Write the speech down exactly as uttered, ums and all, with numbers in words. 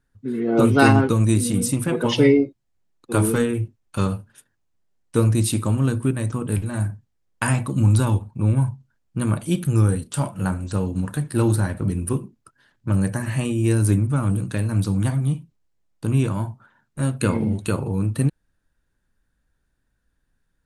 Thì ờ, Tường Tường ra Tường thì chỉ xin phép ngồi cà có phê. cà Ừ, phê. Ờ, Tường thì chỉ có một lời khuyên này thôi, đấy là ai cũng muốn giàu đúng không? Nhưng mà ít người chọn làm giàu một cách lâu dài và bền vững, mà người ta hay ờ, dính vào những cái làm giàu nhanh ấy. Tuấn hiểu không? Ờ, ừ, kiểu kiểu thế